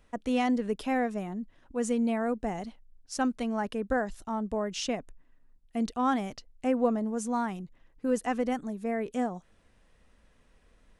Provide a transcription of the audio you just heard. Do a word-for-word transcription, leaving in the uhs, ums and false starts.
At the end of the caravan was a narrow bed, something like a berth on board ship, and on it a woman was lying, who was evidently very ill.